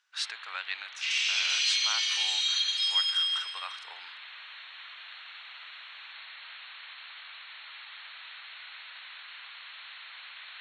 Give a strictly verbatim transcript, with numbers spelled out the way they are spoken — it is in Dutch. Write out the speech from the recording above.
stukken waarin het uh, smaakvol wordt ge- gebracht om